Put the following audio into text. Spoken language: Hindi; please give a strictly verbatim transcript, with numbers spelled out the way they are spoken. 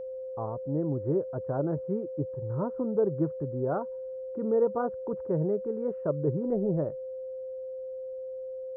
आपने मुझे अचानक ही इतना सुंदर गिफ्ट दिया कि मेरे पास कुछ कहने के लिए शब्द ही नहीं है।